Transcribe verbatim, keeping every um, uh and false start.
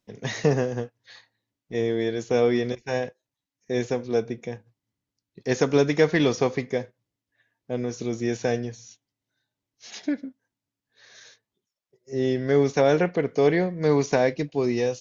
Eh, hubiera estado bien esa, esa plática, esa plática filosófica a nuestros diez años. Y me gustaba el repertorio, me gustaba que podías